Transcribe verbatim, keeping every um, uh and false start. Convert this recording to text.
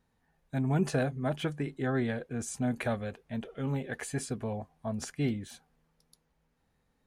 In winter much of the area is snow-covered and only accessible on skis.